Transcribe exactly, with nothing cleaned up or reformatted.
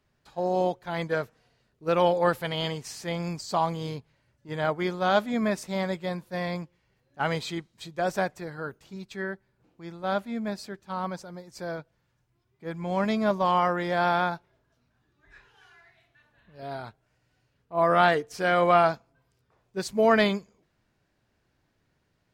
whole kind of little Orphan Annie sing-songy, you know, we love you, Miss Hannigan thing. I mean, she, she does that to her teacher. We love you, Mister Thomas. I mean, so, good morning, Ilaria. Yeah. All right. So, uh, this morning,